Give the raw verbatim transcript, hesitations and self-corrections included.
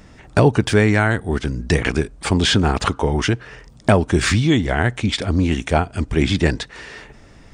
Elke twee jaar wordt een derde van de Senaat gekozen. Elke vier jaar kiest Amerika een president.